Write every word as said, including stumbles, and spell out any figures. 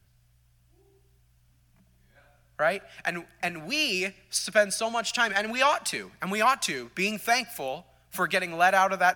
Right? And and we spend so much time, and we ought to, and we ought to, being thankful for getting let out of that